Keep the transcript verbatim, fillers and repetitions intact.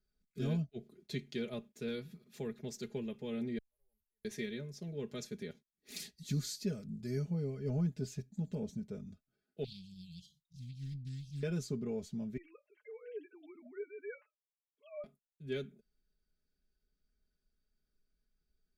Ja. Och tycker att eh, folk måste kolla på den nya serien som går på S V T. Just ja, det har jag, jag har inte sett något avsnitt än. Och är det så bra som man vill? Jag är lite orolig för det. det